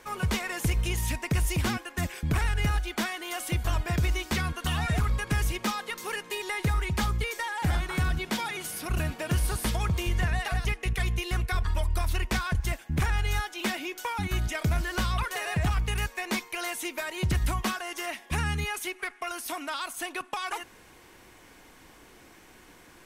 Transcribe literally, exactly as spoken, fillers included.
तेरे सिक्की सिदक सी हंड दे फैने आजी फैने असी बाबे भी दी चंद दे उठदे सी बाज फुर्तीले योरी कौटी दे फैने आजी भाई सुरेंद्र ससोटी दे जट कई दी लिमका बोका फिर कार च फैने आजी यही भाई जर्नल लाओ तेरे बाडर ते निकले सी वैरी जिथों बाड़े जे फैने असी पिपल सोनार सिंह पाड़े।